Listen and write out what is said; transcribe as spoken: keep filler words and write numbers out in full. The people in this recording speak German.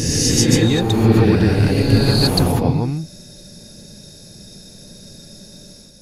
Skizziert wurde eine geänderte Form